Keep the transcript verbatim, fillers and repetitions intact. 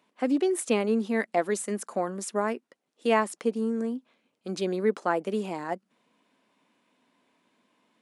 "Have you been standing here ever since corn was ripe?" he asked pityingly, and Jimmy replied that he had.